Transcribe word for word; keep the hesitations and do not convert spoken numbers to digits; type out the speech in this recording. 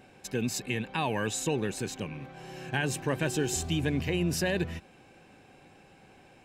distance in our solar system. As Professor Stephen Kane said,